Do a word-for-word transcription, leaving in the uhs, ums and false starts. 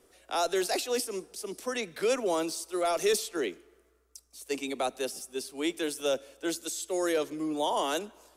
Uh, there's actually some, some pretty good ones throughout history. I was thinking about this this week. There's the, there's the story of Mulan,